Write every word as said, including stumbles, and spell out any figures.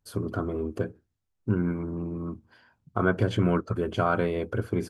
assolutamente. Mm, a me piace molto viaggiare, preferisco